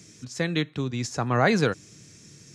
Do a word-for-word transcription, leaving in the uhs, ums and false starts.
send it to the summarizer.